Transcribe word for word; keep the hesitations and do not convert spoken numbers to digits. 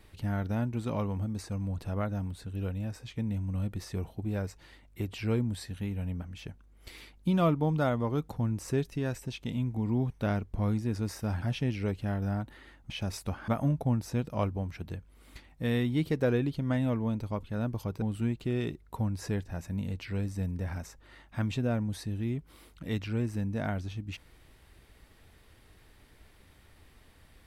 کردن جزو آلبوم‌های بسیار معتبر در موسیقی ایرانی هستش که نمونه‌های بسیار خوبی از اجرای موسیقی ایرانی میشه. این آلبوم در واقع کنسرتی هستش که این گروه در پاییز هزار و سیصد و هشت اجرا کردن شصت و هفت و اون کنسرت آلبوم شده. یکی دلایلی که من این آلبوم انتخاب کردم به خاطر موضوعی که کنسرت هست، یعنی اجرای زنده هست. همیشه در موسیقی اجرای زنده ارزش بیشتر